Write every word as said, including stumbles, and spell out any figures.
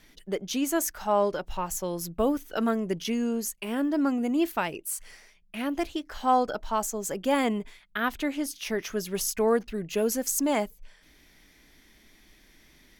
that Jesus called apostles both among the Jews and among the Nephites, and that he called apostles again after his church was restored through Joseph Smith,